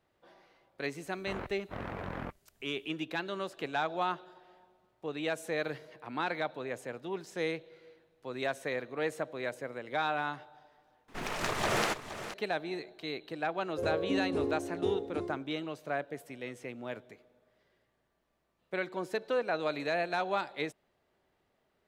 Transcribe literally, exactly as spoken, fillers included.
precisamente eh, indicándonos que el agua podía ser amarga, podía ser dulce, podía ser gruesa, podía ser delgada. Que, la vida, que, que el agua nos da vida y nos da salud, pero también nos trae pestilencia y muerte. Pero el concepto de la dualidad del agua es